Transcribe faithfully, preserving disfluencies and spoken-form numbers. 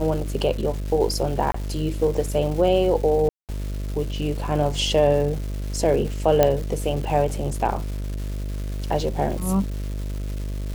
I wanted to get your thoughts on that. Do you feel the same way, or would you kind of show, sorry, follow the same parenting style as your parents?